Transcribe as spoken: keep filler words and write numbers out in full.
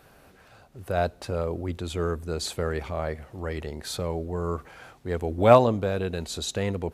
that uh, we deserve this very high rating. So we're, we have a well-embedded and sustainable